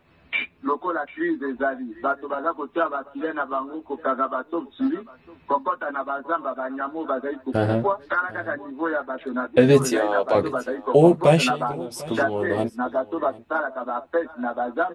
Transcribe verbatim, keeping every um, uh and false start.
lokola crise ezali bato baza kotia bakile na bango kokaka bato tsuri kokota na bazamba banyamo bazali kokwa kala kaka niveau ya bato na evet ya bato bazali kokota na bato batala ka ba pes na bazamba